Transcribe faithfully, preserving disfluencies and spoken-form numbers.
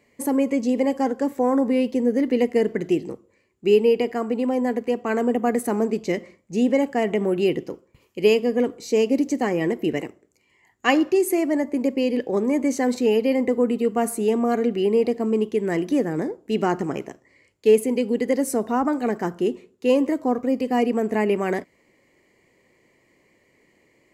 സമയത്ത് ജീവനക്കാർക്ക് ഫോൺ ഉപയോഗിക്കുന്നതിൽ വിലക്ക് ഏർപ്പെടുത്തിയിരുന്നു. വീണയുടെ കമ്പനിയുമായി നടത്തിയ പണമിടപാട് സംബന്ധിച്ച് ജീവനക്കാരുടെ മൊഴിയെടുത്തു. രേഖകളും ശേഖരിച്ചതായാണ് വിവരം. ഐ ടി സേവനത്തിന്റെ പേരിൽ ഒന്ന് ദശാംശം ഏഴ് രണ്ട് കോടി രൂപ സി എം ആർ എൽ വീണയുടെ കമ്പനിക്ക് നൽകിയതാണ് വിവാദമായത്. കേസിന്റെ ഗുരുതര സ്വഭാവം കണക്കാക്കി കേന്ദ്ര കോർപ്പറേറ്റ് കാര്യ മന്ത്രാലയമാണ്